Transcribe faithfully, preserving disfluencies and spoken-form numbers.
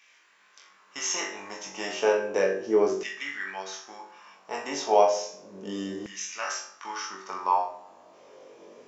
He said in mitigation that he was deeply remorseful and this was be his last push with the law.